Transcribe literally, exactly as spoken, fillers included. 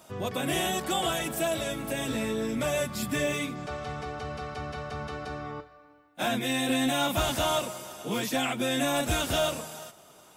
وطني الكويت سلمت للمجدي، أميرنا فخر وشعبنا ذخر.